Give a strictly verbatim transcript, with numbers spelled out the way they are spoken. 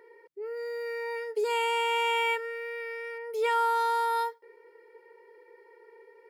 bien, bien.